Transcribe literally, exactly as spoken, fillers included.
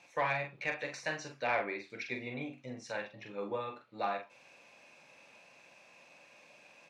Fry kept extensive diaries which give unique insight into her work, life,